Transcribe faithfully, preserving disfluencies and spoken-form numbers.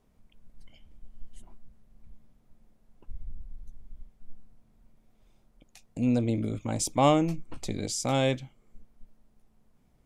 And let me move my spawn to this side.